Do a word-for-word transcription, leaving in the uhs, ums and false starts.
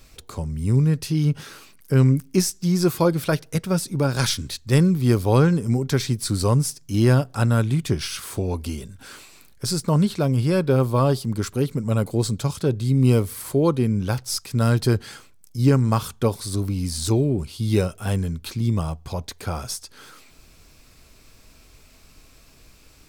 Community, ähm, ist diese Folge vielleicht etwas überraschend, denn wir wollen im Unterschied zu sonst eher analytisch vorgehen. Es ist noch nicht lange her, da war ich im Gespräch mit meiner großen Tochter, die mir vor den Latz knallte, ihr macht doch sowieso hier einen Klimapodcast.